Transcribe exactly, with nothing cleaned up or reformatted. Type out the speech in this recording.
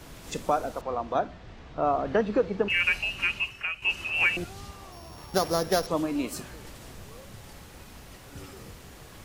cepat ataupun lambat. Uh, dan juga kita dah belajar selama ini.